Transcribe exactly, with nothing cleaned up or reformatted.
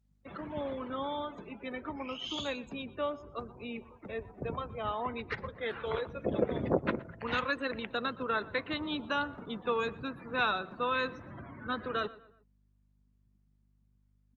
como unos, y tiene como unos tunelcitos y es demasiado bonito porque todo esto es como una reservita natural pequeñita y todo esto es, o sea, esto es natural.